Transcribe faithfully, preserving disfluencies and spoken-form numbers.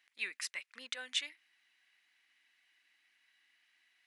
You expect me, don't you?